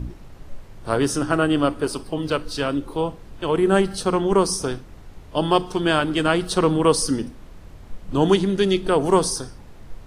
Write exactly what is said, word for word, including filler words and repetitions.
다윗은 하나님 앞에서 폼 잡지 않고 어린아이처럼 울었어요. 엄마 품에 안긴 아이처럼 울었습니다. 너무 힘드니까 울었어요.